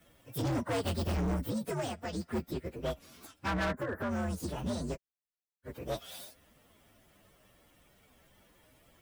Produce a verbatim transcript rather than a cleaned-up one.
次の声かけからもうツイートもやっぱり行くっていうことで、あの、この日がね、ということで、